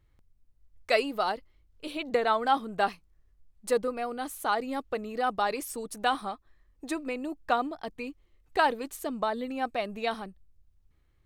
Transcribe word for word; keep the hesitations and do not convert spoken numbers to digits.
ਕਈ ਵਾਰ ਇਹ ਡਰਾਉਣਾ ਹੁੰਦਾ ਹੈ ਜਦੋਂ ਮੈਂ ਉਨ੍ਹਾਂ ਸਾਰੀਆਂ ਪਨੀਰਾਂ ਬਾਰੇ ਸੋਚਦਾ ਹਾਂ ਜੋ ਮੈਨੂੰ ਕੰਮ ਅਤੇ ਘਰ ਵਿੱਚ ਸੰਭਾਲਣੀਆਂ ਪੈਂਦੀਆਂ ਹਨ।